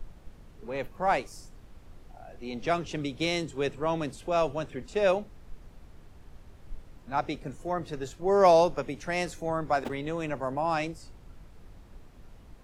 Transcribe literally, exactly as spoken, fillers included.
the way of Christ. Uh, the injunction begins with Romans twelve, one through two. Not be conformed to this world, but be transformed by the renewing of our minds,